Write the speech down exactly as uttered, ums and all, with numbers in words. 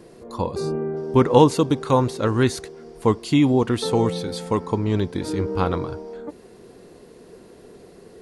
cause, but also becomes a risk for key water sources for communities in Panama.